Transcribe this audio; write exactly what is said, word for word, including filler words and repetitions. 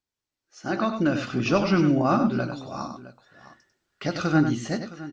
cinquante-neuf rue Georges Moy de la Croix, quatre-vingt-dix-sept,